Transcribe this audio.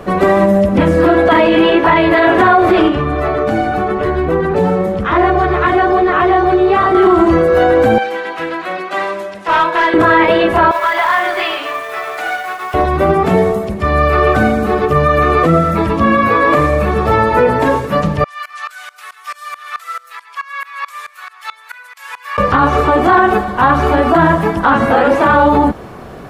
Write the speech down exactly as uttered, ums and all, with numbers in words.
مسك الطير بين الروض علم علم علم يعلو فوق الماء فوق الأرض أخضر أخضر أخضر صوب